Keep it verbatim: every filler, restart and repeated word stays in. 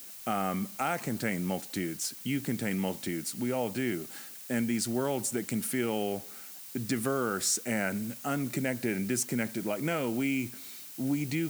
Um, I contain multitudes. You contain multitudes. We all do. And these worlds that can feel diverse and unconnected and disconnected, like, no, we we do